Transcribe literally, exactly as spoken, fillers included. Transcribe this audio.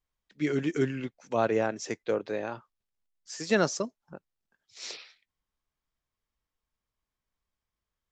bir ölü, ölülük var yani sektörde ya. Sizce nasıl?